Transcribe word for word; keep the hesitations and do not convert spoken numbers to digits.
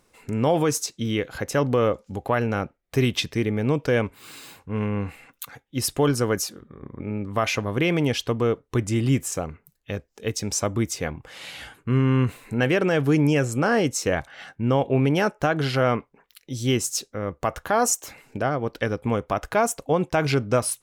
новость, и хотел бы буквально три-четыре минуты м- использовать вашего времени, чтобы поделиться этим событием. М- наверное, вы не знаете, но у меня также есть э, подкаст, да, вот этот мой подкаст, он также доступен